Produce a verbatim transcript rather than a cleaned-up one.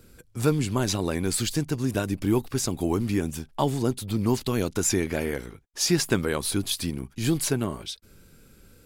Vamos mais além na sustentabilidade e preocupação com o ambiente ao volante do novo Toyota C H R. Se esse também é o seu destino, junte-se a nós.